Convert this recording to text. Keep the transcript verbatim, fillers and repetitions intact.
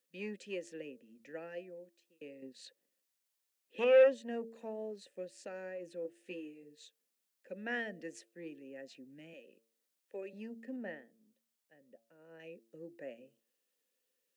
Beauteous lady, dry your tears. Here's no cause for sighs or fears. Command as freely as you may, for you command, and I obey.